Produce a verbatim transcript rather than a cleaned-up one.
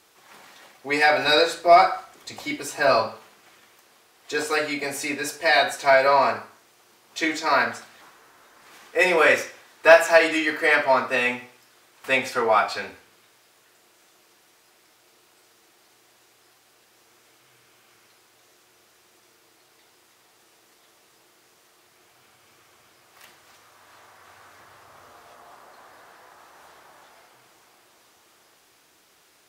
We have another spot to keep us held. Just like you can see, this pad's tied on two times. Anyways, that's how you do your crampon thing. Thanks for watching.